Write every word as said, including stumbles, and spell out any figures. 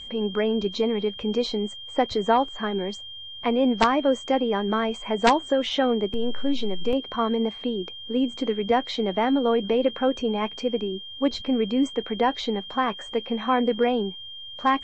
Brain degenerative conditions, such as Alzheimer's. An in vivo study on mice has also shown that the inclusion of date palm in the feed leads to the reduction of amyloid beta protein activity, which can reduce the production of plaques that can harm the brain. Plaque